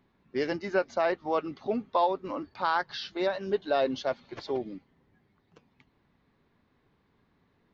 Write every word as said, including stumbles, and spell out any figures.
Während dieser Zeit wurden Prunkbauten und Park schwer in Mitleidenschaft gezogen.